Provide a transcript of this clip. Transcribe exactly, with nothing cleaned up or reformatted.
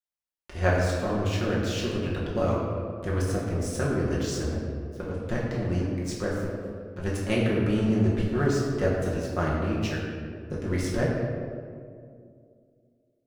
Yes, Father Assurance shivered at the blow. There was something so religious in it, so affectingly expressive of its anchor being in the purest depths of his fine nature, that the respect